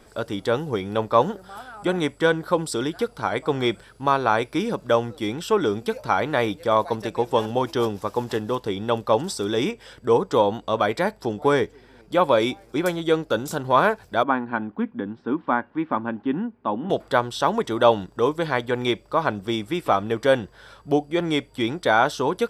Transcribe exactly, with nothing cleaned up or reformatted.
ở thị trấn huyện Nông Cống. Doanh nghiệp trên không xử lý chất thải công nghiệp mà lại ký hợp đồng chuyển số lượng chất thải này cho Công ty Cổ phần Môi trường và Công trình Đô thị Nông Cống xử lý, đổ trộm ở bãi rác vùng quê. Do vậy, Ủy ban Nhân dân tỉnh Thanh Hóa đã ban hành quyết định xử phạt vi phạm hành chính tổng một trăm sáu mươi triệu đồng đối với hai doanh nghiệp có hành vi vi phạm nêu trên, buộc doanh nghiệp chuyển trả số chất